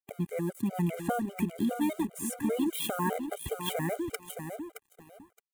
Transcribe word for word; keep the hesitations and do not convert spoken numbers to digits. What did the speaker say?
So you can even screenshot a picture